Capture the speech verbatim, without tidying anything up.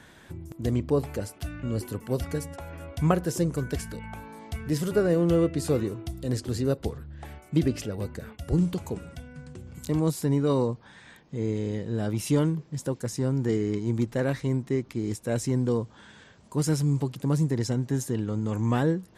de mi podcast, nuestro podcast, Martes en Contexto. Disfruta de un nuevo episodio en exclusiva por vivexlahuaca punto com. Hemos tenido eh, la visión, esta ocasión, de invitar a gente que está haciendo cosas un poquito más interesantes de lo normal,